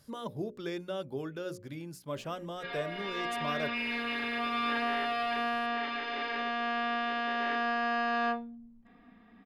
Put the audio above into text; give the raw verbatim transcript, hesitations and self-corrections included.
માં hoop લેનના Golders green સ્મશાનમાં તેમનું એક સ્મારક.